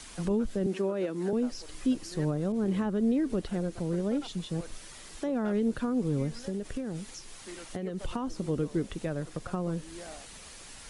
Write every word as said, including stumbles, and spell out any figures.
Both enjoy a moist peat soil and have a near-botanical relationship. They are incongruous in appearance and impossible to group together for color.